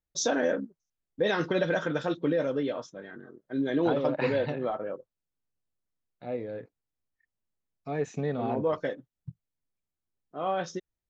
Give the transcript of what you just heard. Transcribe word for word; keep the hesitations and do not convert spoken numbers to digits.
بس انا بعيد عن كل ده، في الاخر دخلت كليه رياضيه اصلا، يعني علم علوم، ايوه ودخلت كليه تدريب على الرياضه. ايوه ايوه. هاي سنين وعدت. الموضوع كان اه سنين